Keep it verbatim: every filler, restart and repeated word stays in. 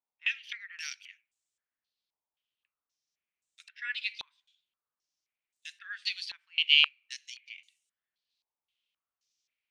Haven't figured it out yet. But they're trying to get closer. And Thursday was definitely a day that they did.